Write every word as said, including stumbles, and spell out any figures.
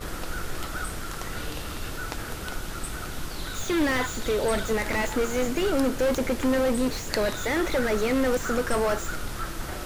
семнадцатый ордена Красной Звезды и методика кинологического центра военного собаководства.